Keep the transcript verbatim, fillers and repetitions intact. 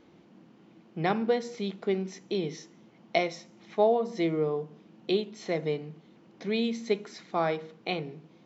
Number Sequence is S four zero eight seven three six five N